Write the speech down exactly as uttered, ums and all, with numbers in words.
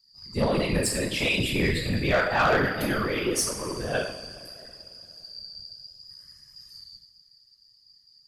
The only thing that's going to change here is going to be our outer and inner radius a little bit.